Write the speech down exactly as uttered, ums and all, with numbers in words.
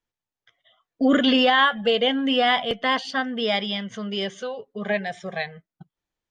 Urlia, berendia eta sandiari entzun diezu hurrenez hurren.